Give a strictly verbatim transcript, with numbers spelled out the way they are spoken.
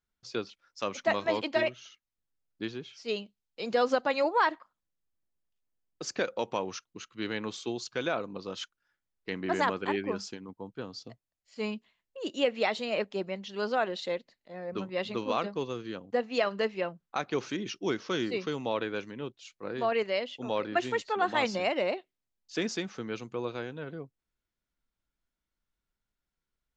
franceses. Sabes que Então, mas, então, Marrocos. Diz, diz? sim. Então eles apanham o barco. Se ca- Opa, os, os que vivem no sul, se calhar, mas acho que quem vive Mas em há Madrid e barco. assim não compensa. Sim. E, e a viagem é o quê? Menos de duas horas, certo? É uma Do, viagem do curta. barco ou de avião? De avião, de avião. Ah, que eu fiz? Ui, foi, Sim. foi uma hora e dez minutos, por Uma aí. hora e dez? Uma Ok. hora e Mas foste vinte pela no máximo. Ryanair, é? Sim, sim, foi mesmo pela Ryanair, eu.